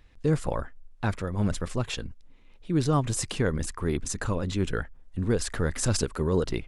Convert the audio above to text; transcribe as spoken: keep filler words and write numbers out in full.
Therefore, after a moment's reflection, he resolved to secure Miss Greeb as a coadjutor and risk her excessive garrulity.